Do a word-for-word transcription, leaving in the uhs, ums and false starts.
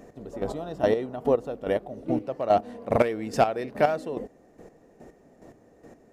investigaciones, ahí hay una fuerza de tarea conjunta para revisar el caso.